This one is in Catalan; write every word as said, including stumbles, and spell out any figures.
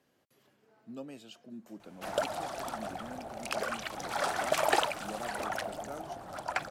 Només es computen els cotxes que tinguin una antiguitat inferior a l'any, llevat dels dos graus